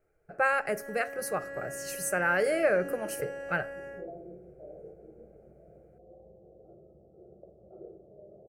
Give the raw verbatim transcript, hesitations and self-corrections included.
Pas être ouverte le soir, quoi. Si je suis salariée, euh, comment je fais? Voilà.